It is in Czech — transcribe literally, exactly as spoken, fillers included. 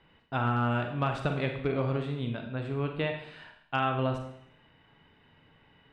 a máš tam jakoby ohrožení na, na životě a vlastně